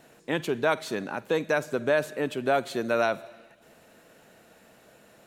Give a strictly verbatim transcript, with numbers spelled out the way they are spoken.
introduction. I think that's the best introduction that I've